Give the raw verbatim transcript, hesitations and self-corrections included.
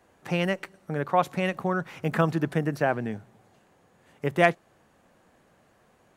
Panic. I'm going to cross Panic Corner and come to Dependence Avenue. If that